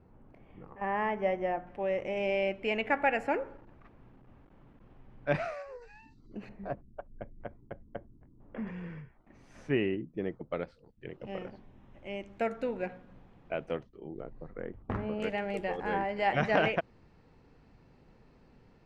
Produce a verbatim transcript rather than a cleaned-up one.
No. Ah, ya, ya. Pues, eh, ¿tiene caparazón? Sí, tiene caparazón, tiene Eh, caparazón. eh, tortuga. La tortuga, correcto, Mira, correcto, mira. Ah, correcto. ya, ya le,